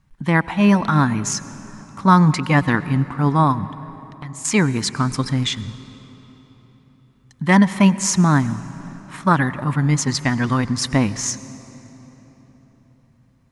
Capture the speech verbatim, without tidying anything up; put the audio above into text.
Their pale eyes clung together in prolonged and serious consultation. Then a faint smile fluttered over Missus van der Luyden's face.